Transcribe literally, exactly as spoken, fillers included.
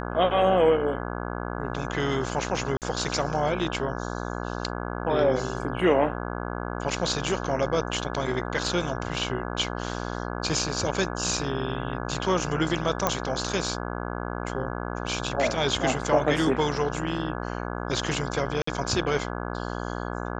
Ah ouais, ouais. Donc euh, franchement, je me forçais clairement à aller, tu vois. Et Ouais, euh, c'est dur, hein. franchement, c'est dur quand là-bas, tu t'entends avec personne. En plus, euh, tu, tu sais, c'est, c'est- en fait, c'est, dis-toi, je me levais le matin, j'étais en stress, tu vois. Je me suis dit, Ouais, putain, est-ce que non, je vais me c'est faire pas engueuler ou facile. pas aujourd'hui? Est-ce que je vais me faire virer? Enfin, tu sais, bref.